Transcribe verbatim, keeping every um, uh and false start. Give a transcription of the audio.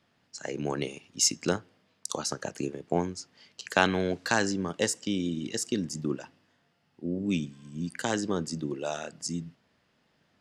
Ça est monnaie ici là, trois cent quatre-vingts pounds, qui canon quasiment, est-ce qu'il est-ce qu'il dit dollars? Oui, quasiment dix dollars, dix